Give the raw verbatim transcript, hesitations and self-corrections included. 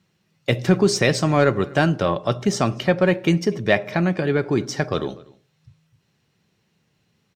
ଏଥକୁ ସେ ସମୟର ବୃତ୍ତାନ୍ତ ଅତି ସଂକ୍ଷେପରେ କିଞ୍ଚିତ୍ ବ୍ୟାଖ୍ୟାନ କରିବାକୁ ଇଚ୍ଛା କରୁଁ ।